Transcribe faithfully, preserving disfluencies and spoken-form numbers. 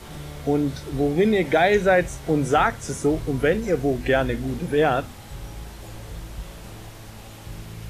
Und worin ihr geil seid und sagt es so. Und wenn ihr wo gerne gut wärt,